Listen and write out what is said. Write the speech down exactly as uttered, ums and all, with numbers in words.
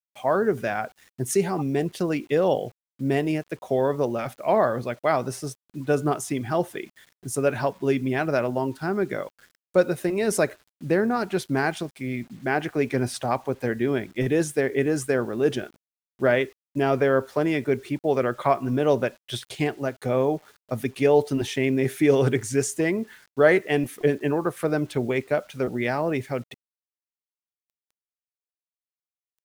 part of that and see how mentally ill many at the core of the left are. I was like, wow, this is does not seem healthy. And so that helped lead me out of that a long time ago. But the thing is, like, they're not just magically magically going to stop what they're doing. It is their it is their religion, right? Now, there are plenty of good people that are caught in the middle that just can't let go of the guilt and the shame they feel at existing, right? And in, in order for them to wake up to the reality of how